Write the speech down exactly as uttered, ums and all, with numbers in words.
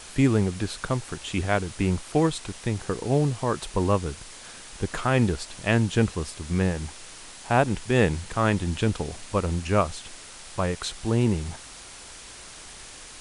feeling of discomfort she had at being forced to think her own heart's beloved, the kindest and gentlest of men, hadn't been kind and gentle but unjust by explaining